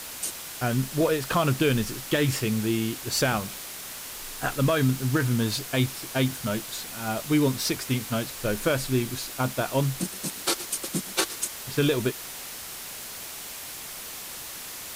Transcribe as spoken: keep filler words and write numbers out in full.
And what it's kind of doing is it's gating the, the sound. At the moment, the rhythm is eighth, eighth notes. Uh, we want sixteenth notes. So firstly, we'll add that on. It's a little bit